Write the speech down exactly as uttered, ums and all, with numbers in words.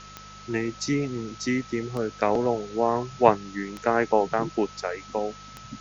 你知唔知點去九龍灣宏遠街嗰間缽仔糕